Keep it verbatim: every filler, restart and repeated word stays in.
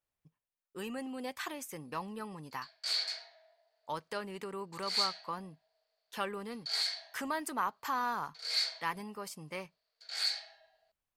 의문문에 탈을 쓴 명령문이다. 어떤 의도로 물어보았건 결론은 그만 좀 아파 라는 것인데